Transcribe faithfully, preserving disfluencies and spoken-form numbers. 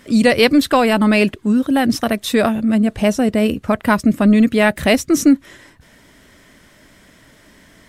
Ida Ebbensgaard, jeg er normalt udlandsredaktør, men jeg passer i dag podcasten fra Nynne Bjerre Christensen.